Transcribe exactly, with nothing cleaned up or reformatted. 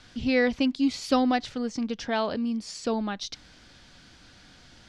here. Thank you so much for listening to Trail. It means so much to